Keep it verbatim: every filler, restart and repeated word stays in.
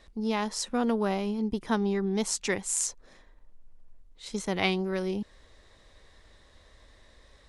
Yes, run away and become your mistress, she said angrily.